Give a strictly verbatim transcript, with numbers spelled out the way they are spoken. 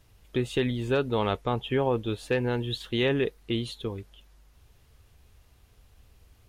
Spécialisa dans la peinture de scènes industrielles et historiques.